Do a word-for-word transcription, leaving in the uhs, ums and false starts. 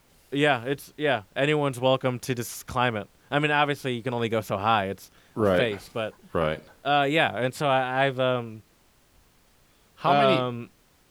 Yeah, it's yeah. Anyone's welcome to just climb it. I mean, obviously you can only go so high. It's right. face, but right. Uh, yeah, and so I, I've um. How um, many?